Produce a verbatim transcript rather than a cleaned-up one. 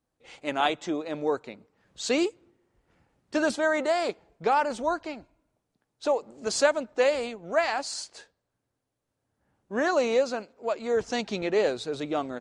And I too am working. See? To this very day, God is working. So the seventh day rest really isn't what you're thinking it is as a young